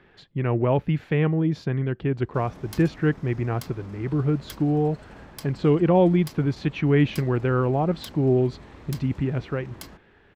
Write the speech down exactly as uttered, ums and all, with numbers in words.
you know, wealthy families sending their kids across the district, maybe not to the neighborhood school. And so it all leads to this situation where there are a lot of schools in D P S right now